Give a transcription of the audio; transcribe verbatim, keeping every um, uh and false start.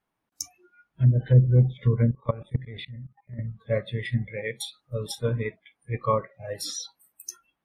Undergraduate student qualification and graduation rates also hit record highs.